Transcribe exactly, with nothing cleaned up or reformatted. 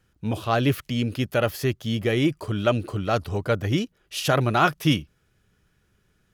مخالف ٹیم کی طرف سے کی گئی کھلم کھلا دھوکہ دہی شرمناک تھی۔